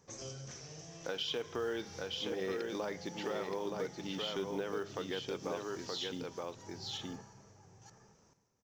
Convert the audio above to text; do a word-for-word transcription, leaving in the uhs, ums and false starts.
A shepherd, a shepherd may like to travel, like but he travel, should never forget, should about, never his forget about his sheep.